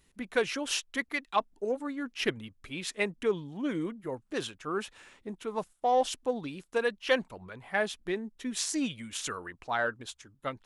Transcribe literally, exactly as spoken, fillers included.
because you'll stick it up over your chimney piece and delude your visitors into the false belief that a gentleman has been to see you, sir," replied Mister Gunt